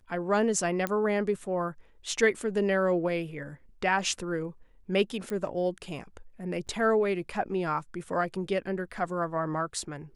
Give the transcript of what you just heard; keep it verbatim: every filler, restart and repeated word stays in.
I run as I never ran before, straight for the narrow way here, dash through, making for the old camp, and they tear away to cut me off before I can get under cover of our marksmen.